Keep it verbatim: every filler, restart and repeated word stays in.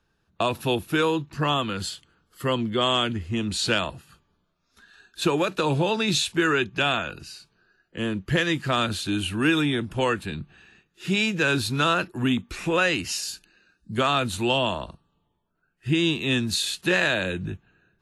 a fulfilled promise from God himself. So what the Holy Spirit does, and Pentecost is really important, he does not replace God's law. He instead